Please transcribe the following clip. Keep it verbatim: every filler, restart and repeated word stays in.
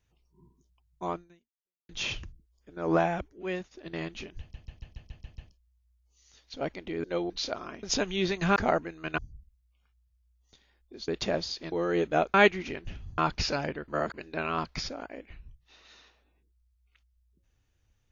on the bench in the lab with an engine. So I can do the node sign. Since I'm using high carbon monoxide, this is the test and worry about hydrogen oxide or carbon dioxide.